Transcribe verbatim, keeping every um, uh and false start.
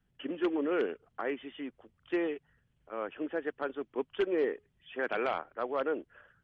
김정은을 아이씨씨 국제 어, 형사재판소 법정에 세워달라라고 하는